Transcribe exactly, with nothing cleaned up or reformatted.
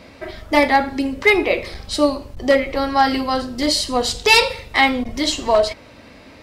that are being printed. So the return value was, this was ten and this was